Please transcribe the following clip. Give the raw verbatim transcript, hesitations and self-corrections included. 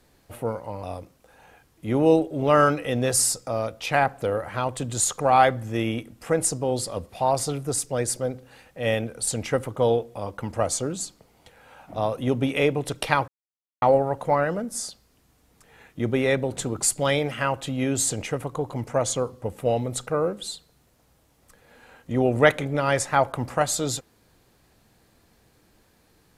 For, uh, you will learn in this uh, chapter how to describe the principles of positive displacement and centrifugal uh, compressors. Uh, you'll be able to calculate power requirements. You'll be able to explain how to use centrifugal compressor performance curves. You will recognize how compressors